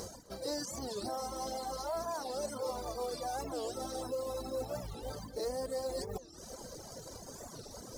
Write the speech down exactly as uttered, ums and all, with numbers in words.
इज़हार हो या ना हो तेरे